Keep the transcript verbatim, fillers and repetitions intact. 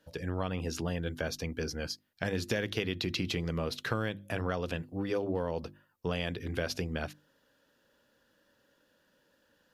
in running his land investing business and is dedicated to teaching the most current and relevant real-world land investing methods.